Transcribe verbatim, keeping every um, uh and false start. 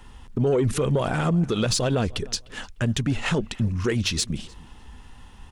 The more infirm I am, the less I like it, and to be helped enrages me.